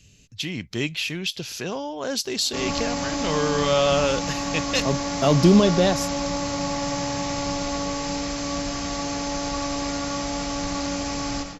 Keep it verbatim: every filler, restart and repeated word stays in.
gee, big shoes to fill, as they say, Cameron, or uh... I'll, I'll do my best.